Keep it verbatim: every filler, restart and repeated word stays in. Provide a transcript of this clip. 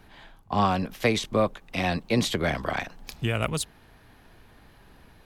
on Facebook and Instagram, Brian. Yeah, that was